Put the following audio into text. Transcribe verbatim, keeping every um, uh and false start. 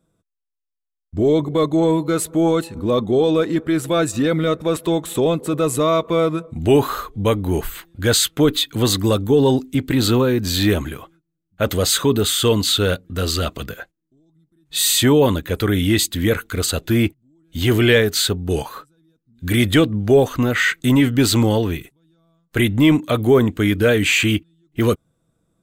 Бог богов Господь, глагола и призва землю от восток солнца до запад. Бог богов Господь возглаголал и призывает землю от восхода солнца до запада. С Сиона, который есть верх красоты, является Бог. Грядет Бог наш, и не в безмолвии. Пред Ним огонь поедающий, и во